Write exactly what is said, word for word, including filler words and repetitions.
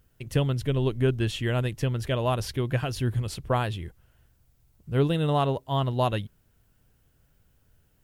I think Tillman's going to look good this year, and I think Tillman's got a lot of skilled guys who are going to surprise you. They're leaning a lot of, on a lot of